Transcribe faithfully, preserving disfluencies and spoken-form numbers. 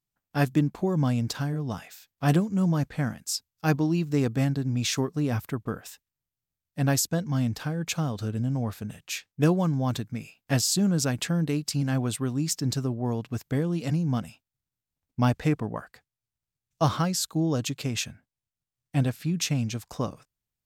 I've been poor my entire life. I don't know my parents. I believe they abandoned me shortly after birth. And I spent my entire childhood in an orphanage. No one wanted me. As soon as I turned eighteen, I was released into the world with barely any money. My paperwork, a high school education, and a few change of clothes.